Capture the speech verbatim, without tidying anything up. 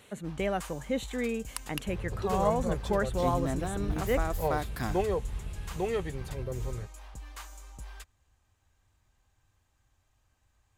some De La Soul history and take your calls. And of course, we'll all listen to some music. 어, 농협, 농협인 상담소네.